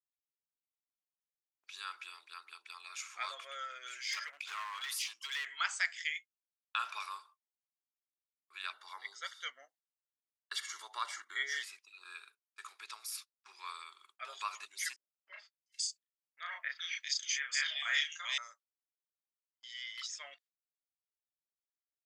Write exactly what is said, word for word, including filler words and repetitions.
Bien, bien, bien, bien, bien. Là, je vois Alors, que euh, tu je suis gères en bien train de le les, de site les massacrer. un par un. Oui, apparemment. Exactement. Est-ce que tu vas pas tu- Et utiliser tes, tes compétences pour euh, alors, bombarder le tu site? penses... Non, non, est-ce que tu penses qu'il est vraiment A F K? Euh, il, il s'en